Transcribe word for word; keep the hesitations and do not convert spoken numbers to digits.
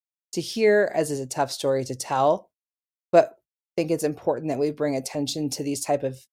to hear, as is a tough story to tell, but I think it's important that we bring attention to these type of